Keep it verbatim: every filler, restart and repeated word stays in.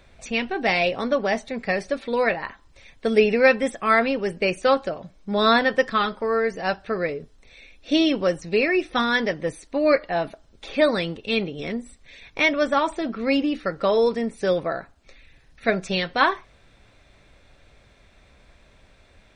Tampa Bay on the western coast of Florida. The leader of this army was De Soto, one of the conquerors of Peru. He was very fond of the sport of killing Indians and was also greedy for gold and silver. From Tampa,